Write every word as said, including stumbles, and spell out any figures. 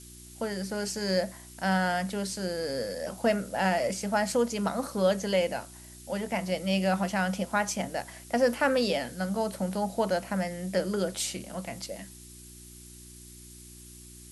或者说是，嗯、就是会呃喜欢收集盲盒之类的，我就感觉那个好像挺花钱的，但是他们也能够从中获得他们的乐趣，我感觉。